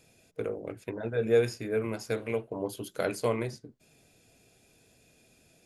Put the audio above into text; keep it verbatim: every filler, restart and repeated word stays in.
pero al final del día decidieron hacerlo como sus calzones.